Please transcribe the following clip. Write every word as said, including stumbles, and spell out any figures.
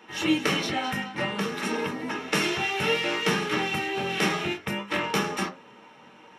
Je suis déjà dans le trou.